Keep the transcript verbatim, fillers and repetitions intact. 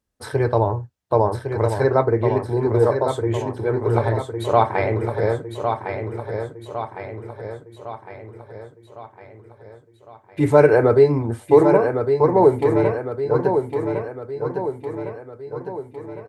تخيلي طبعا طبعا كمان تخيلي بيلعب برجلين الاثنين وبيرقص وبيشوط وبيعمل كل حاجه بصراحه يعني فاهم بصراحه يعني فاهم بصراحه يعني فاهم بصراحه يعني فاهم بصراحه يعني فاهم في فرق ما بين فورمه فورمه وامكانيات. فرق ما بين فورمه وامكانيات. فرق ما بين